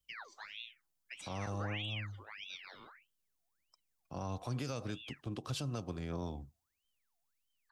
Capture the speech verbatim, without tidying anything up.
아, 아, 관계가 그래도 돈독하셨나 보네요.